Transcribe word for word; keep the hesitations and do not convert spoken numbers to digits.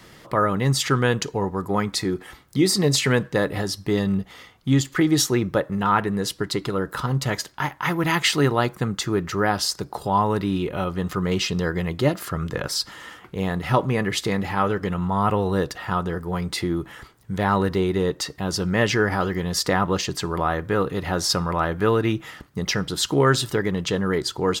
our own instrument, or we're going to use an instrument that has been used previously but not in this particular context, I, I would actually like them to address the quality of information they're going to get from this and help me understand how they're going to model it, how they're going to validate it as a measure, how they're going to establish it's a reliability, it has some reliability in terms of scores, if they're going to generate scores